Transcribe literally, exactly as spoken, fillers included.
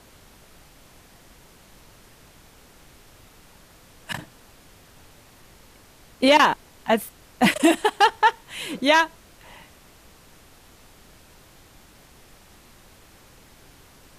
Ja, als ja.